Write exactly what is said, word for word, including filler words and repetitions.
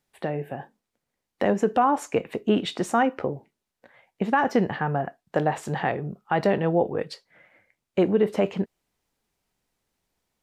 over. There was a basket for each disciple. If that didn't hammer the lesson home, I don't know what would. It would have taken